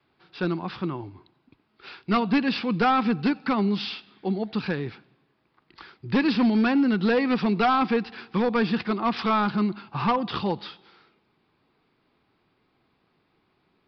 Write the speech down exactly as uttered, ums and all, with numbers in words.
zijn hem afgenomen. Nou, dit is voor David de kans om op te geven. Dit is een moment in het leven van David waarop hij zich kan afvragen, houdt God